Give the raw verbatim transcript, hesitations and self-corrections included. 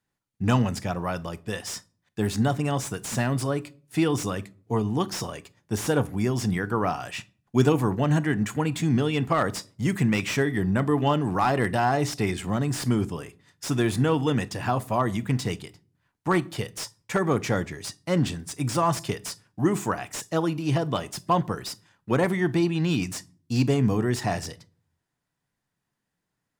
No one's got a ride like this. There's nothing else that sounds like, feels like, or looks like the set of wheels in your garage. With over one hundred twenty-two million parts, you can make sure your number one ride or die stays running smoothly, so there's no limit to how far you can take it. Brake kits, turbochargers, engines, exhaust kits, roof racks, L E D headlights, bumpers, whatever your baby needs, eBay Motors has it.